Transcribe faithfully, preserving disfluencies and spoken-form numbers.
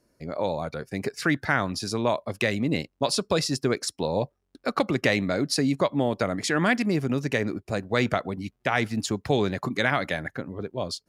Oh, I don't think at three pounds is a lot of game in it. Lots of places to explore. A couple of game modes, so you've got more dynamics. It reminded me of another game that we played way back when you dived into a pool and I couldn't get out again. I couldn't remember what it was.